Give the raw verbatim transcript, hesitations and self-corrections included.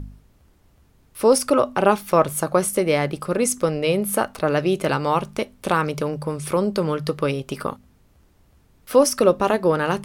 Foscolo rafforza questa idea di corrispondenza tra la vita e la morte tramite un confronto molto poetico. Foscolo paragona la